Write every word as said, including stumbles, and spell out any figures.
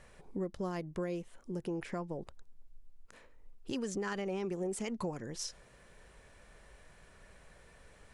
replied Braith, looking troubled. He was not at ambulance headquarters.